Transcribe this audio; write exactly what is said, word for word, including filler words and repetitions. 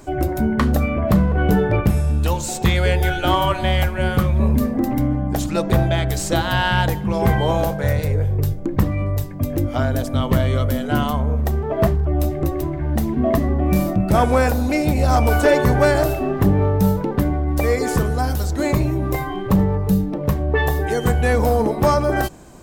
Don't stare in your lonely room, just looking back inside the globe, oh baby. Honey, that's not where you belong. Come with me, I'm gonna take you where face of life is green. Every day, hold on, mother.